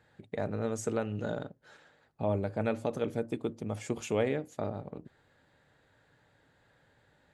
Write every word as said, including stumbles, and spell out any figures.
يعني انا مثلا آه، هقول لك، انا الفتره اللي فاتت دي كنت مفشوخ شويه، ف